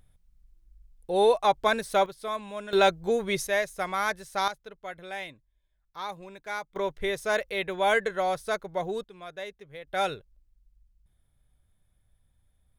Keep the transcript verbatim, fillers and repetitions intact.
ओ अपन सबसँ मोनलग्गू विषय समाजशास्त्र पढ़लनि आ हुनका प्रोफेसर एडवर्ड रॉसक बहुत मदति भेटल।